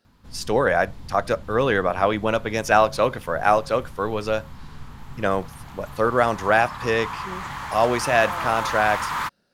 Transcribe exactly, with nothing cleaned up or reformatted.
story. I talked earlier about how he went up against Alex Okafor. Alex Okafor was a, you know, what, third round draft pick, always had contracts.